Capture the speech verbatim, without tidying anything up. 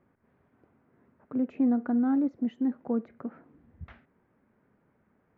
включи на канале смешных котиков